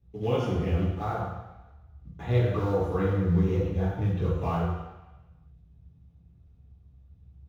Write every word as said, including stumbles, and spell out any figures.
It wasn't him. I had a girlfriend and we had gotten into a fight.